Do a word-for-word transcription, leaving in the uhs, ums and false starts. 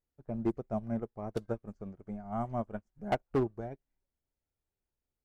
கண்டிப்பாக தமிழில் பார்த்துட்டு தான் ஃப்ரெண்ட்ஸ் வந்திருப்பீங்க. ஆமாம் ஃப்ரெண்ட்ஸ், பேக் டு பேக்